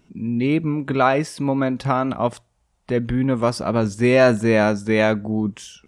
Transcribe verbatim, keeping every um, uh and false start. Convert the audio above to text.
Nebengleis momentan auf der Bühne, was aber sehr, sehr, sehr gut